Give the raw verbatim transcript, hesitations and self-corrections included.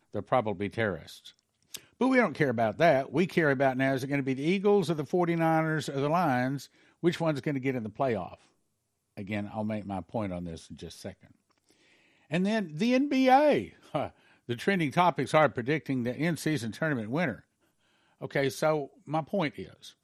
they're probably terrorists. But we don't care about that. We care about now, is it going to be the Eagles or the forty-niners or the Lions? Which one's going to get in the playoff? Again, I'll make my point on this in just a second. And then the N B A. The trending topics are predicting the in-season tournament winner. Okay, so my point is,